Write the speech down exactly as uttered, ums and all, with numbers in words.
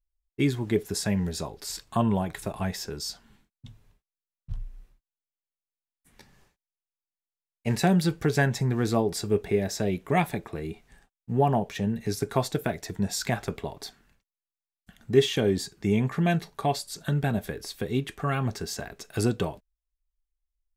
These will give the same results, unlike for I C Es. In terms of presenting the results of a P S A graphically, one option is the cost-effectiveness scatter plot. This shows the incremental costs and benefits for each parameter set as a dot.